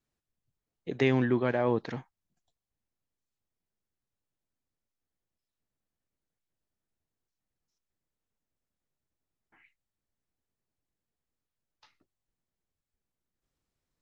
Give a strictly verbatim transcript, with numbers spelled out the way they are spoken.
de un lugar a otro.